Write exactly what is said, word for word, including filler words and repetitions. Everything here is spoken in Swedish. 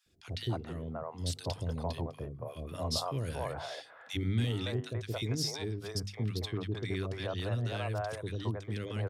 partier måste ta någon typ av ansvar här. Det är möjligt att det finns, det finns timmerstudier på det, att väljarna där efterfrågar lite mer av